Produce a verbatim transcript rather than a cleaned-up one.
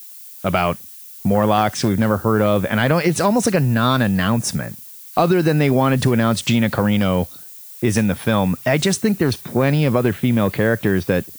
about Morlocks we've never heard of. And I don't, it's almost like a non-announcement other than they wanted to announce Gina Carano is in the film. I just think there's plenty of other female characters that